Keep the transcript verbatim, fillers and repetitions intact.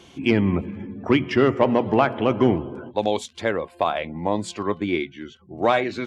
In Creature from the Black Lagoon, the most terrifying monster of the ages rises